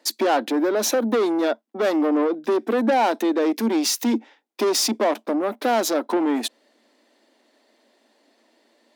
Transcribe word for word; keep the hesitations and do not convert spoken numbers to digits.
spiagge della Sardegna vengono depredate dai turisti che si portano a casa come